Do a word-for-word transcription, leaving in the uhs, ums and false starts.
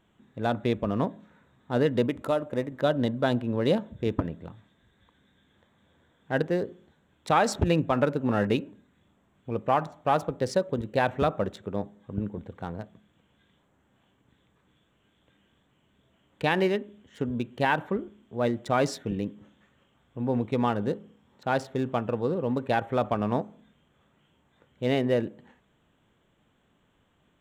எல்லோரும் பே பண்ணணும். அது debit card, credit card, net banking வழியாக பே பண்ணிக்கலாம். அடுத்து சாய்ஸ் ஃபில்லிங் பண்ணுறதுக்கு முன்னாடி உங்களை ப்ராட் ப்ராஸ்பெக்டஸை கொஞ்சம் கேர்ஃபுல்லாக படிச்சுக்கணும் அப்படின்னு கொடுத்துருக்காங்க. Candidate should be careful while choice filling. ரொம்ப முக்கியமானது. சாய்ஸ் ஃபில் பண்ணுற போது ரொம்ப கேர்ஃபுல்லாக பண்ணணும். ஏன்னா இந்த